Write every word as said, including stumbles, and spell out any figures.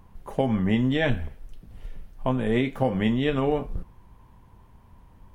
Kominje. Han er i Kominje nå.